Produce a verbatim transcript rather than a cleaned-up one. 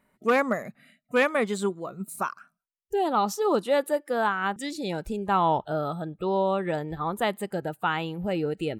grammar grammar 就是文法。对，老师，我觉得这个啊，之前有听到呃很多人好像在这个的发音会有点